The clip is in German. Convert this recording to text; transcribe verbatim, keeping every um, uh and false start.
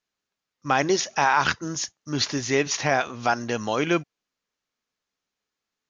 Meines Erachtens müsste selbst Herr Vandemeuleboom